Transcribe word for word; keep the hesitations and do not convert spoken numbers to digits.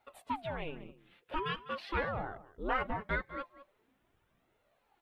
What's the dream? Come in the shower. Leather